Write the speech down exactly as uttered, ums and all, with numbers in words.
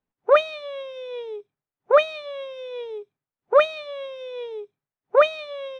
Whee! Whee! Whee! Whee!